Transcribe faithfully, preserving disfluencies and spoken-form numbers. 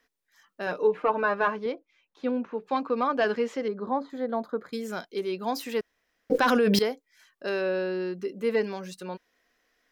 euh, aux formats variés, qui ont pour point commun d'adresser les grands sujets de l'entreprise et les grands sujets par le biais euh, d'événements, justement.